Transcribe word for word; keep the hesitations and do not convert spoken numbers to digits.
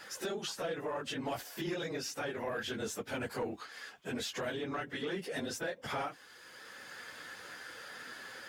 Still State of Origin. My feeling is State of Origin is the pinnacle in Australian Rugby League, and is that part